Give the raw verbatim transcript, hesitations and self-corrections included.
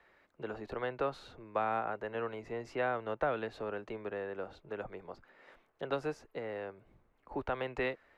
de los instrumentos va a tener una incidencia notable sobre el timbre de los, de los mismos. Entonces, eh, justamente